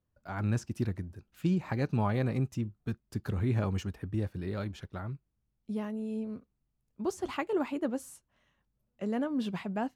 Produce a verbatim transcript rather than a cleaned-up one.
عن ناس كتيرة جدا. في حاجات معينة انت بتكرهيها او مش بتحبيها في الاي اي بشكل عام؟ يعني بص، الحاجة الوحيدة بس اللي انا مش بحبها